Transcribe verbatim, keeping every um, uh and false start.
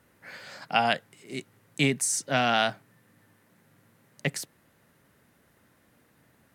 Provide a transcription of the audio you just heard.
Uh, it, it's uh, exp-